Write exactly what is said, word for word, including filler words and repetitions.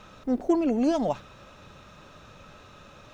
มึงพูดไม่รู้เรื่องวะ